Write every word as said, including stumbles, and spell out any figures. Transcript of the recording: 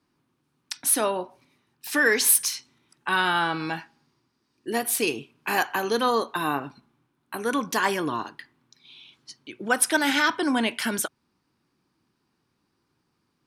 So first, um, let's see, a, a little uh, a little dialogue. What's going to happen when it comes